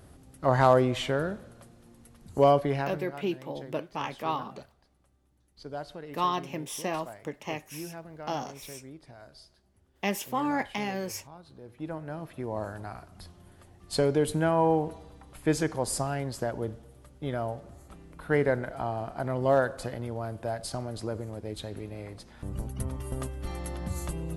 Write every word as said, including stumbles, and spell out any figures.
Or how are you sure? Well, if you have other people, but by God. So that's what God Himself like. protects you haven't got us. An H I V test, as far as positive, you don't know if you are or not. So there's no physical signs that would, you know, create an uh, an alert to anyone that someone's living with H I V and AIDS.